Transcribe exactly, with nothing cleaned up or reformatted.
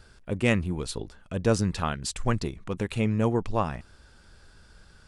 Again he whistled, a dozen times, twenty, but there came no reply.